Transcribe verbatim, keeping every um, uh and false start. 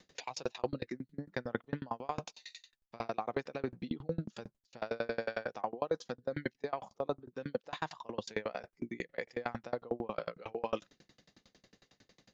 حصلت حوادث اتنين كانوا راكبين مع بعض، فالعربية اتقلبت بيهم ف فاتعورت، فالدم بتاعه اختلط بالدم بتاعها، فخلاص هي بقت بقت هي عندها جو هو